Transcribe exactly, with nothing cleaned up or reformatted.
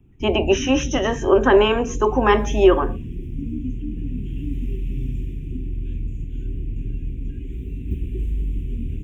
die die Geschichte des Unternehmens dokumentieren.